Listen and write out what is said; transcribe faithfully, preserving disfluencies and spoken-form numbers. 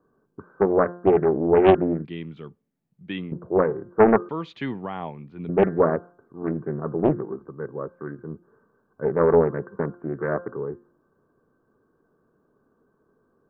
selected where these games are being played. So in the first two rounds in the Midwest region, I believe it was the Midwest region, that would only make sense geographically.